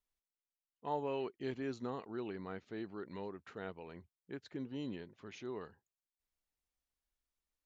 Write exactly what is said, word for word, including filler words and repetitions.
Although it is not really my favorite mode of traveling, it's convenient for sure.